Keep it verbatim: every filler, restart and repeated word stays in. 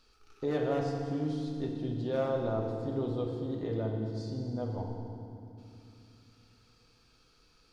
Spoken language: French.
Erastus étudia la philosophie et la médecine neuf ans.